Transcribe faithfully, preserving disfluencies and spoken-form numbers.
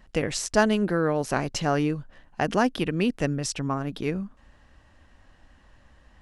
They're stunning girls, I tell you. I'd like you to meet them, Mister Montague."